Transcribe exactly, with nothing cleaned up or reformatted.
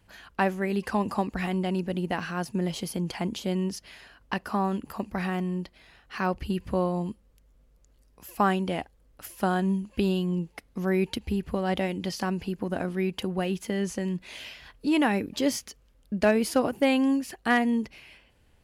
I really can't comprehend anybody that has malicious intentions. I can't comprehend how people find it fun being rude to people. I don't understand people that are rude to waiters and, you know, just those sort of things. And